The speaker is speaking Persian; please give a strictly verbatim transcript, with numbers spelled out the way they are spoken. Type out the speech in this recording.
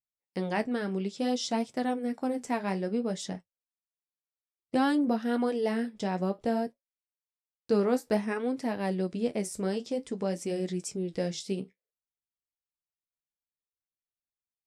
انقدر معمولی که شک دارم نکنه تقلبی باشه. یانگ با همان لحن جواب داد: درست به همون تقلبی اسمایی که تو بازی‌های ریتمیر داشتین.